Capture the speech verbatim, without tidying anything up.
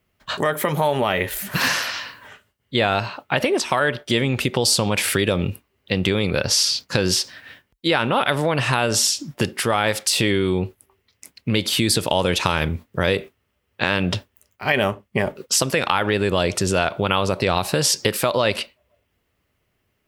Work from home life. Yeah, I think it's hard giving people so much freedom in doing this because, yeah, not everyone has the drive to make use of all their time, right? And I know, yeah. Something I really liked is that when I was at the office, it felt like